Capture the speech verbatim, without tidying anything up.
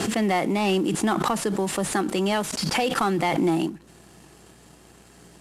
given that name, it's not possible for something else to take on that name.